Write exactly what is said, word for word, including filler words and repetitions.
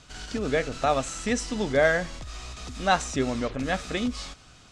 Que lugar que eu tava? Sexto lugar. Nasceu uma minhoca na minha frente.